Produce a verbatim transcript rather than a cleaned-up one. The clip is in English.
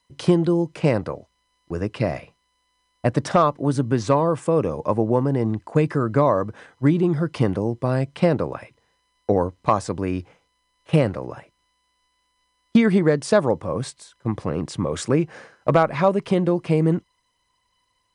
Kindle Candle with a K. At the top was a bizarre photo of a woman in Quaker garb reading her Kindle by candlelight, or possibly candlelight. Here he read several posts, complaints mostly, about how the Kindle came in